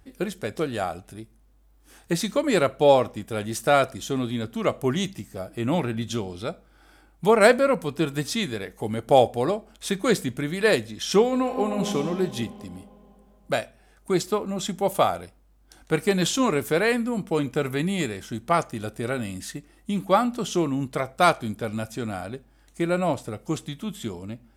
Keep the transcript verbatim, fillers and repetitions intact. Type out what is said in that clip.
rispetto agli altri. E siccome i rapporti tra gli stati sono di natura politica e non religiosa, vorrebbero poter decidere come popolo se questi privilegi sono o non sono legittimi. Beh, questo non si può fare, perché nessun referendum può intervenire sui patti lateranensi in quanto sono un trattato internazionale che la nostra Costituzione